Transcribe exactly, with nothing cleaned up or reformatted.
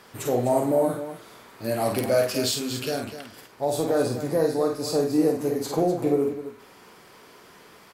control lawnmower, and I'll get back to you as soon as I can. Also, guys, if you guys like this idea and think it's cool, give it a